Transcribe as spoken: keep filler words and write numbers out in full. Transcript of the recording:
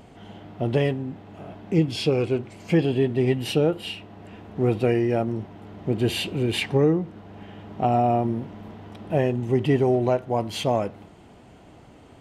and then inserted, fitted in the inserts with the um, with this, this screw, um, and we did all that one side.